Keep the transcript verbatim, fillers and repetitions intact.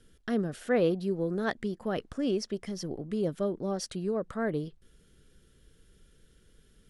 I'm afraid you will not be quite pleased because it will be a vote lost to your party.